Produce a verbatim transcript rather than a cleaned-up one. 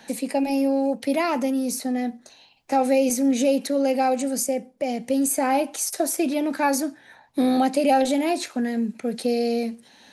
Você fica meio pirada nisso, né? Talvez um jeito legal de você é, pensar é que só seria, no caso, um material genético, né? Porque